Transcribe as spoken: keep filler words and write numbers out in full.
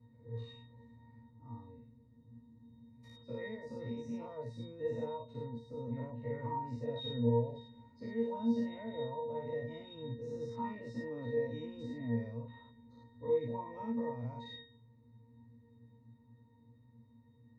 which, um, so here, so you see how I smooth this out to, so you don't care how many steps are involved. So here's one scenario, like that yang, this is kind of similar to that yang scenario, where we form one product,